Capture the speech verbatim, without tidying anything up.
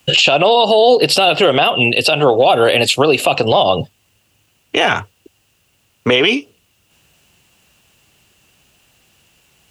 shuttle hole, it's not through a mountain, it's underwater, and it's really fucking long. Yeah. Maybe.